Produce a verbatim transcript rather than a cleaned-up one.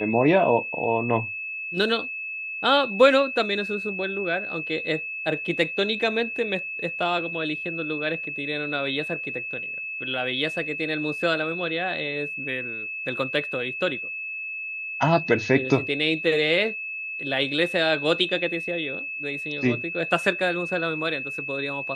memoria o, o no. No, no. Ah, bueno, también eso es un buen lugar, aunque es- arquitectónicamente me estaba como eligiendo lugares que tienen una belleza arquitectónica. Pero la belleza que tiene el Museo de la Memoria es del, del contexto histórico. Ah, Pero si perfecto. tiene interés, la iglesia gótica que te decía yo, de diseño Sí. gótico, está cerca del Museo de la Memoria, entonces podríamos